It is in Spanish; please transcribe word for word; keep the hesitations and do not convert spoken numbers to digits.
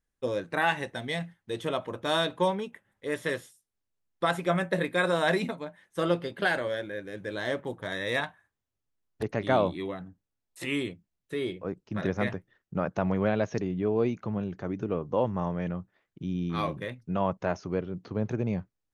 todo el traje también. De hecho, la portada del cómic ese es básicamente Ricardo Darío, pues, solo que claro, el, el- el de la época de allá. Y, Descalcado. y bueno, sí, sí, Oye, qué ¿para qué? interesante. No, está muy buena la serie. Yo voy como en el capítulo dos más o menos. Ah, Y ok. no, está súper súper entretenida.